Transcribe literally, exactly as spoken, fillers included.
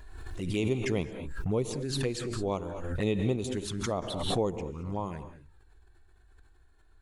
They gave him drink, moistened his face with water, and administered some drops of cordial and wine.